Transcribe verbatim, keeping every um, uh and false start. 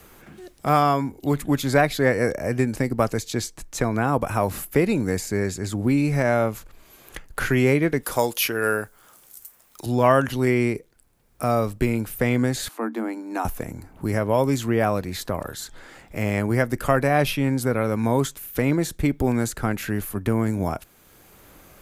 Um, which, which is actually, I, I didn't think about this just till now, but how fitting this is, is we have created a culture largely of being famous for doing nothing. We have all these reality stars, and we have the Kardashians that are the most famous people in this country for doing what?